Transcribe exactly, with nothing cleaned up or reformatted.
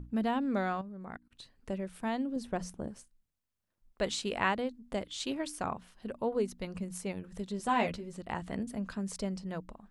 Madame Merle remarked that her friend was restless, but she added that she herself had always been consumed with a desire to visit Athens and Constantinople.